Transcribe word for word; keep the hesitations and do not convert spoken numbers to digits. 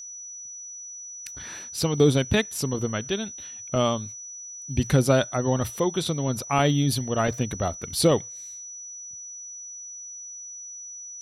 Some of those I picked, some of them I didn't, um, because I, I want to focus on the ones I use and what I think about them. So